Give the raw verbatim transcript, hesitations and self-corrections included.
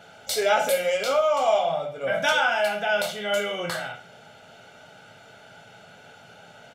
Se hace el otro. Está adelantado Chino Luna.